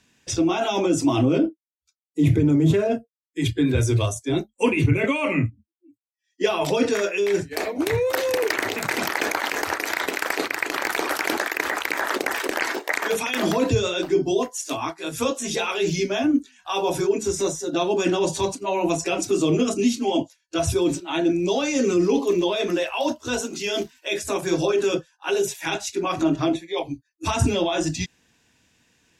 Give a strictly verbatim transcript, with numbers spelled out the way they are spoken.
Mein Name ist Manuel. Ich bin der Michael. Ich bin der Sebastian. Und ich bin der Gordon. Ja, heute... Äh, ja. Wir feiern heute Geburtstag, vierzig Jahre He-Man, aber für uns ist das darüber hinaus trotzdem auch noch was ganz Besonderes. Nicht nur, dass wir uns in einem neuen Look und neuem Layout präsentieren, extra für heute alles fertig gemacht und haben natürlich auch passenderweise die